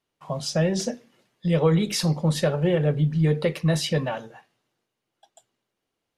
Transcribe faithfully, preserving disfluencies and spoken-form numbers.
Française, les reliques sont conservées à la Bibliothèque nationale.